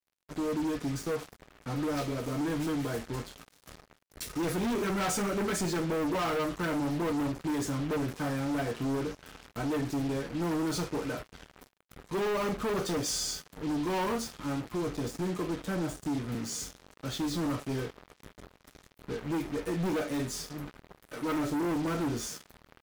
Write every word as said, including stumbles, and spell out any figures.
things stuff. And blah blah blah. I'm never by it. Yeah, for you, them are some of the message about war and crime and burn one place and burn tie and light road and then thing there. No, we don't support that. Go and protest. You go out and protest. Link up with Tanya Stevens. And she's one of the, the, big, the bigger heads, one of the role models